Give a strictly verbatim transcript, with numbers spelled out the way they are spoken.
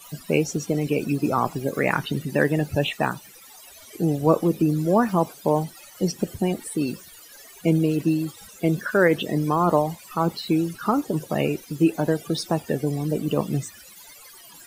The face is going to get you the opposite reaction because they're going to push back. What would be more helpful is to plant seeds and maybe encourage and model how to contemplate the other perspective, the one that you don't miss